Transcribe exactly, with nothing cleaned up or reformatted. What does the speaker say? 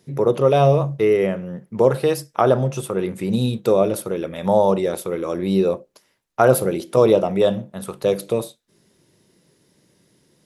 Por otro lado, eh, Borges habla mucho sobre el infinito, habla sobre la memoria, sobre el olvido, habla sobre la historia también en sus textos.